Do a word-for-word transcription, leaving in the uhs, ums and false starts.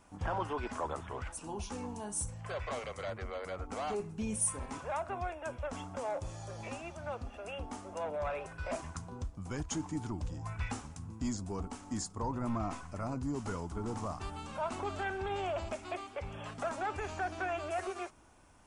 Samo drugi program slušam. Slušaju nas. To je program Radio Beograda dva. To je biser. Zadovoljna sam što divno svi govorite. Večiti drugi. Izbor iz programa Radio Beograda dva. Kako da ne? Pa znate šta, to je jedini